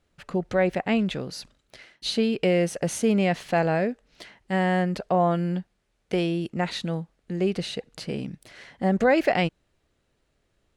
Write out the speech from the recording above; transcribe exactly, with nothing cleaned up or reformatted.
called Braver Angels. She is a senior fellow and on the national leadership team. And Braver Angels